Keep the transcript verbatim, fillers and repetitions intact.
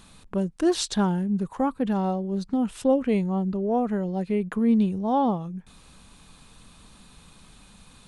But this time the crocodile was not floating on the water like a greeny log.